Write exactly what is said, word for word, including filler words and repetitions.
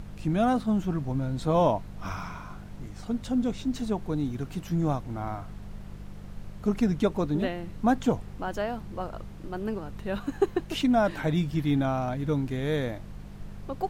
김연아 선수를 보면서 아, 이 선천적 신체 조건이 이렇게 중요하구나 그렇게 느꼈거든요. 네. 맞죠? 맞아요. 마, 맞는 것 같아요. 키나 다리 길이나 이런 게 꼭